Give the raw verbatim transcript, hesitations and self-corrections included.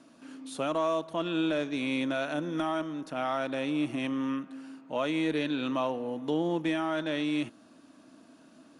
صراط الذين أنعمت عليهم غير المغضوب عليهم